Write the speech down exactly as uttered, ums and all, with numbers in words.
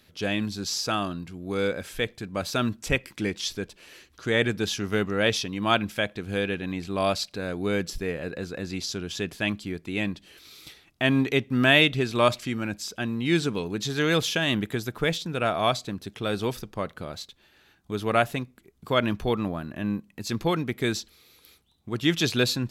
James's sound were affected by some tech glitch that created this reverberation. You might in fact have heard it in his last uh, words there as, as he sort of said thank you at the end. And it made his last few minutes unusable, which is a real shame, because the question that I asked him to close off the podcast was what I think quite an important one. And it's important because what you've just listened